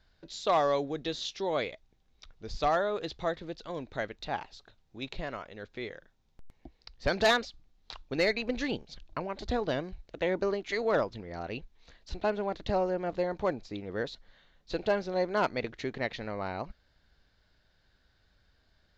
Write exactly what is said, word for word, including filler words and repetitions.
sorrow would destroy it. The sorrow is part of its own private task. We cannot interfere. Sometimes, when they are deep in dreams, I want to tell them that they are building true worlds in reality. Sometimes I want to tell them of their importance to the universe. Sometimes when I have not made a true connection in a while,